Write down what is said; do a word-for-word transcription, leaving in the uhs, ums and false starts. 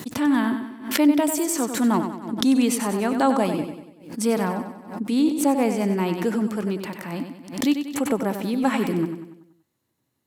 बिथाङा फेन्तासी सावथुनाव गिबि सारियाव दावगायो, जेराव बि जागायजेननाय गोहोमफोरनि थाखाय ट्रिक फट'ग्राफी बाहायदोंमोन।